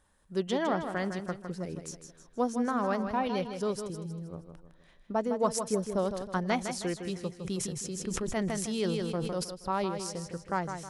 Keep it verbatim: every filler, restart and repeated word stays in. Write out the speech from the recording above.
The general frenzy for crusades was now entirely exhausted in Europe, but it was still thought a necessary piece of decency to pretend zeal for those pious enterprises.